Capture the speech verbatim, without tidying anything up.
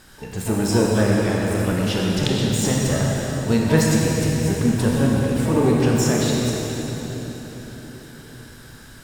It is the reserve area of the Financial Intelligence Center. We're investigating the Gupta family following transactions